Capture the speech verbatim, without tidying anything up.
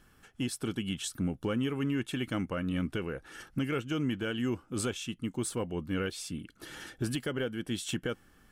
и стратегическому планированию телекомпании эн тэ вэ. Награжден медалью «Защитнику свободной России». С декабря две тысячи пятого